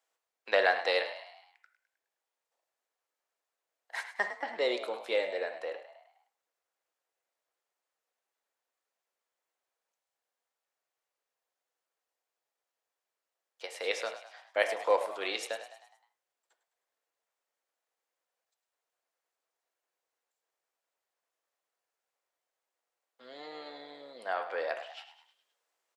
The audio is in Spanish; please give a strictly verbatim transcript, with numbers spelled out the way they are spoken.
Delantera. Debí confiar en delantera. ¿Qué es eso? Parece un juego futurista. Mm, a ver.